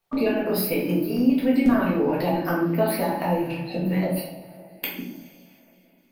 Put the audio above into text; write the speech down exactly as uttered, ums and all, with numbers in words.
Dion agosfedd i gyd wedi marw o dan amgylchiadau rhyfedd.